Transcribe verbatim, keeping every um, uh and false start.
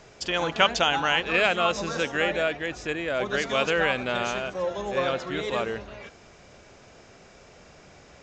Stanley Cup time, right? Yeah, no, this is a great, uh, great city, uh, great weather, and uh, you know, it's beautiful out here.